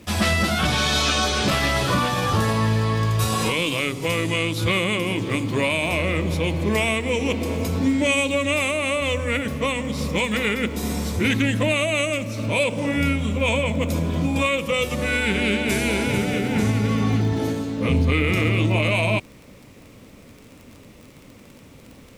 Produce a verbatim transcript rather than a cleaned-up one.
Well, I find myself in tribes of travel. Mother Mary comes to me, speaking words of wisdom, let it be. Until my